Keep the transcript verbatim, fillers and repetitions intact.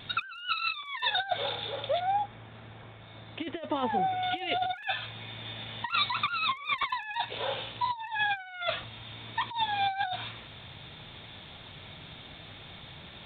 Get that possum. Get it.